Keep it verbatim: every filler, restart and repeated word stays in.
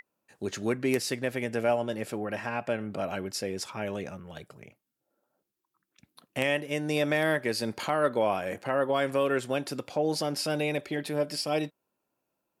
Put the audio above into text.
which would be a significant development if it were to happen, but I would say is highly unlikely. And in the Americas, in Paraguay, Paraguayan voters went to the polls on Sunday and appear to have decided